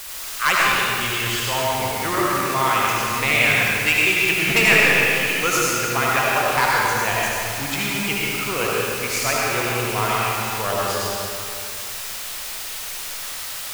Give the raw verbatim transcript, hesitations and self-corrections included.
I think if you're stalking, you're open minds, demand, they demand that listen to find out what happens next. Would you, if you could, recite the opening line for our listeners?